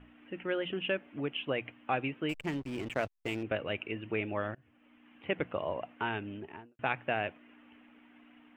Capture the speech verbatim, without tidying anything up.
relationship, which like obviously can be interesting, but like is way more typical. Um, and the fact that